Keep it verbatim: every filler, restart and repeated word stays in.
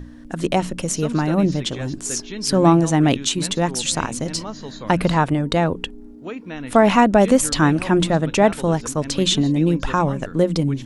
of the efficacy of my own vigilance. So long as I might choose to exercise it, I could have no doubt. For I had by this time come to have a dreadful exultation in the new power that lived in me.